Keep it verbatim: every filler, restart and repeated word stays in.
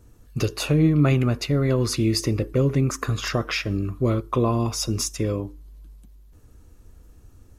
The two main materials used in the building's construction were glass and steel.